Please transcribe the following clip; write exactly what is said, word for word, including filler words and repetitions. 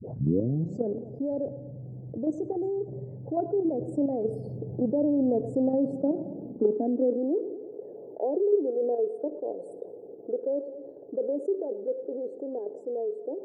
So here, basically, what we maximize, either we maximize the total revenue or we minimize the cost, because the basic objective is to maximize the